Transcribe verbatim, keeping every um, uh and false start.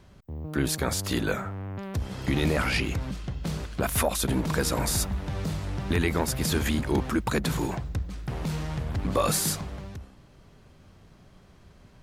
Plus qu'un style, une énergie, la force d'une présence, l'élégance qui se vit au plus près de vous. Boss.